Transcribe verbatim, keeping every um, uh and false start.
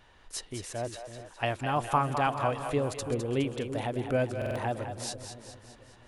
He said, "I have now found out how it feels to be relieved of the heavy burden in the heavens.